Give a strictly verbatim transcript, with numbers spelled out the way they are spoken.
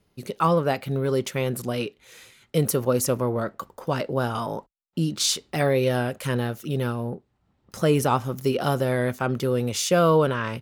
You can, all of that can really translate into voiceover work quite well. Each area kind of, you know, plays off of the other. If I'm doing a show and I